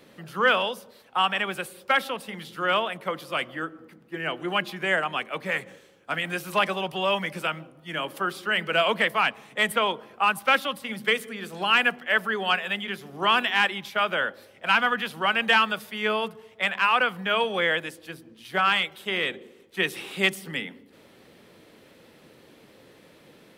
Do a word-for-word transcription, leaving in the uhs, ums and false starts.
drills, um, and it was a special teams drill, and coach is like, you're, you know, we want you there. And I'm like, okay. I mean, this is like a little below me because I'm, you know, first string, but uh, okay, fine. And so on special teams, basically you just line up everyone and then you just run at each other. And I remember just running down the field, and out of nowhere, this just giant kid just hits me.